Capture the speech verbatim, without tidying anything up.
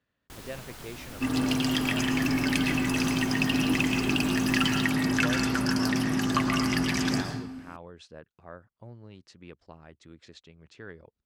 Identification of powers that are only to be applied to existing material.